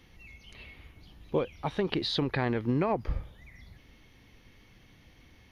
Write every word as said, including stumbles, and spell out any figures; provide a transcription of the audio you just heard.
But I think it's some kind of knob.